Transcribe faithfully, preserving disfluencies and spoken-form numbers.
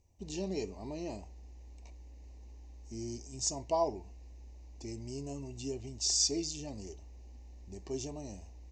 Rio de Janeiro, amanhã. E em São Paulo, termina no dia vinte e seis de janeiro, depois de amanhã.